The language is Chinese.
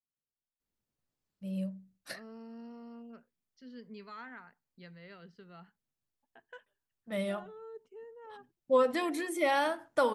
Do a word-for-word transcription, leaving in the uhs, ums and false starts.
没有。呃，就是尼瓦拉也没有是吧？没有。哦，天呐，我就之前抖